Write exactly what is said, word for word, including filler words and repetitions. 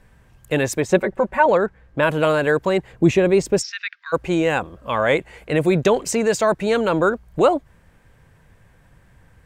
In a specific propeller mounted on that airplane, we should have a specific R P M, all right? And if we don't see this R P M number, well,